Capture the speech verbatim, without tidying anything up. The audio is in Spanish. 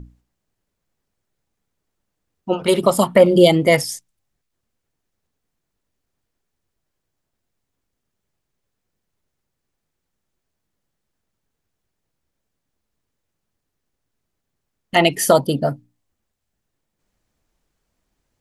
Cumplir cosas pendientes. Tan exótico.